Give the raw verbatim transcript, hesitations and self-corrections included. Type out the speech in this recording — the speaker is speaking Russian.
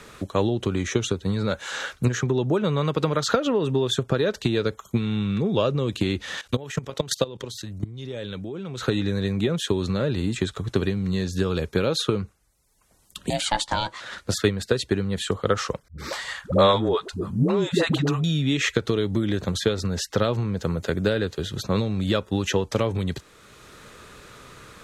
уколол, то ли еще что-то, не знаю. В общем, было больно, но она потом расхаживалась, было все в порядке, я так, ну ладно, окей. Ну, в общем, потом стало просто нереально больно, мы сходили на рентген, все узнали, и через какое-то время мне сделали операцию. И все стало на свои места, теперь у меня все хорошо. А, вот. Ну и всякие другие вещи, которые были там связаны с травмами там, и так далее. То есть в основном я получал травму не